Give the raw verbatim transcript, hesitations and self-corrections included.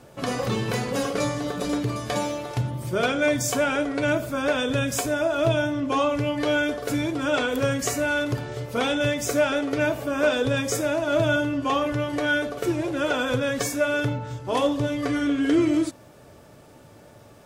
Felek sen ne felek sen, barım ettin elek sen. Felek sen ne felek sen, barım ettin elek sen. Aldın gül yüz